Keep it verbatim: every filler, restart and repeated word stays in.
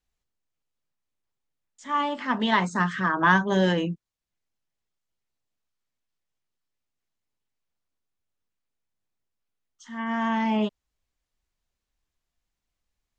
ใช่ค่ะมีหลายสาขามากเลยใช่